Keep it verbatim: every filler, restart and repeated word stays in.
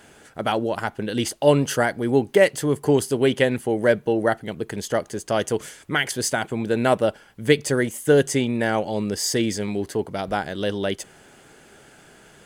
about what happened, at least on track. We will get to, of course, the weekend for Red Bull wrapping up the Constructors' title. Max Verstappen with another victory, thirteen now on the season. We'll talk about that a little later.